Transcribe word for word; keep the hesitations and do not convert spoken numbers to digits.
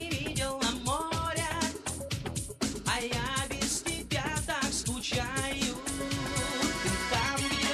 видел на море, а я без тебя так скучаю.